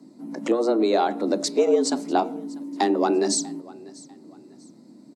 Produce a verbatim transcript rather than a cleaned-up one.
the closer we are to the experience of love and oneness.